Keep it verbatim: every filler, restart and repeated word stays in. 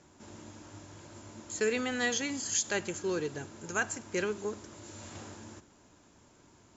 современная жизнь в штате флорида двадцать первый год